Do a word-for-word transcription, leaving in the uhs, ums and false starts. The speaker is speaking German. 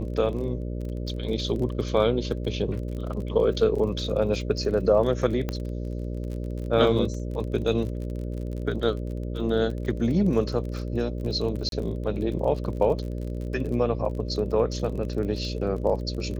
Und dann hat's mir eigentlich so gut gefallen. Ich habe mich in Landleute und eine spezielle Dame verliebt. Ach Ähm, was. und bin dann bin dann äh, geblieben und habe hier mir so ein bisschen mein Leben aufgebaut. Bin immer noch ab und zu in Deutschland natürlich, äh, war auch zwischendurch